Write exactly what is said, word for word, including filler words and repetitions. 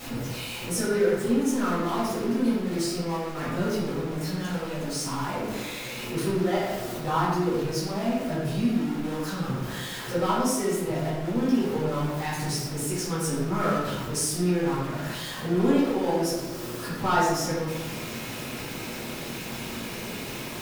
And so there are things in our lives that we don't even really see along the right go to, but when we turn out on the other side, if we let God do it His way, a beauty will come. The Bible says that anointing oil, after the six months of myrrh, was smeared on her. Anointing oil was comprised of several